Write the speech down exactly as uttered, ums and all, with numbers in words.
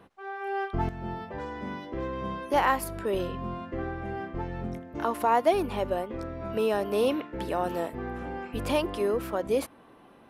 Let us pray. Our Father in heaven, may your name be honored. We thank you for this